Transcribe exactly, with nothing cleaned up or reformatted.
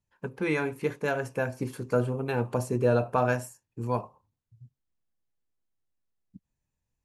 Un peu, il y a une fierté à rester actif toute la journée, à pas céder à la paresse, tu vois.